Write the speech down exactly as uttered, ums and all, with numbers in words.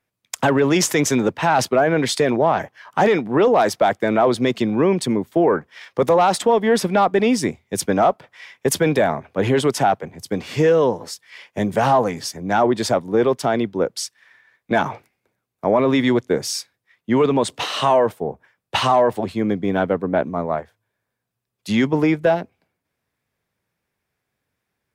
I release things into the past, but I didn't understand why. I didn't realize back then I was making room to move forward. But the last twelve years have not been easy. It's been up, it's been down. But here's what's happened. It's been hills and valleys, and now we just have little tiny blips. Now, I want to leave you with this. You are the most powerful, powerful human being I've ever met in my life. Do you believe that?